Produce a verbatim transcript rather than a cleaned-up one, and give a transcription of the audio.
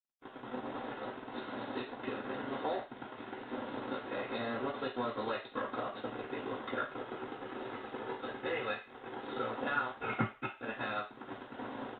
Stick in the hole. Okay, and it looks like one of the legs broke off, so I'm going to be a little careful. A little bit. Anyway, so now I'm going to have